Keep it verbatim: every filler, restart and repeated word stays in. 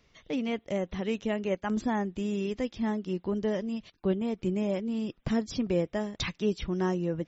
이네 다리 경계 담산디 더 경기 군더니 군내 디네 니 타침베다 작게 존나 요